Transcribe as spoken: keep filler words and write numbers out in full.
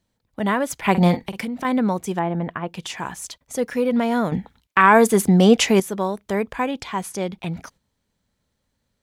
When I was pregnant, I couldn't find a multivitamin I could trust, so I created my own. Ours is made traceable, third-party tested, and